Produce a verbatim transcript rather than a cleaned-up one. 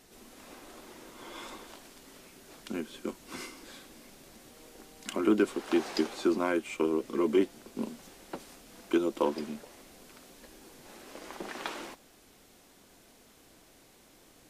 І все. А люди фахівці, всі знають, що робити, ну, підготовлені.